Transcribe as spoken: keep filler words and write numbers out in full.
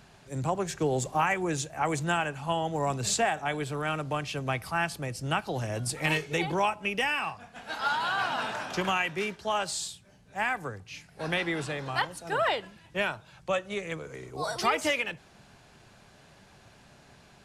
In public schools, I was I was not at home or on the set. I was around a bunch of my classmates, knuckleheads, and it, they brought me down oh. to my B plus average, or maybe it was A minus. That's good. Yeah, but you, well, try least... taking a